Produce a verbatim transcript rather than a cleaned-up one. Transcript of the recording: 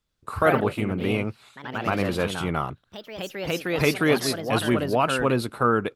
incredible human being. My name is S G Anon. Patriots, Patriots, as, we, as we've watched what has occurred